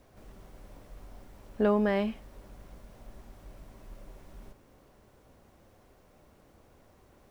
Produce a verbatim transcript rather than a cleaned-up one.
รู้ไหม